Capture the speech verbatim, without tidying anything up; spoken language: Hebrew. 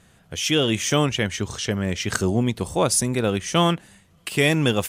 השיר הראשון שהם, שהם שחררו מתוכו, הסינגל הראשון, כן מרפא